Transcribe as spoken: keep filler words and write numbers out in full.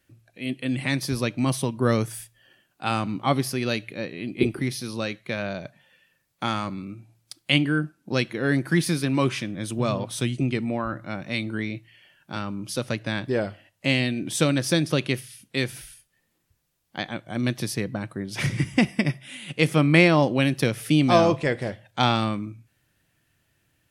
in, enhances like muscle growth. Um, obviously, like uh, in, increases like uh, um, anger, like or increases in motion as well. Mm-hmm. So you can get more uh, angry, um, stuff like that. Yeah. And so, in a sense, like if if I, I meant to say it backwards, if a male went into a female, oh, okay, okay, um,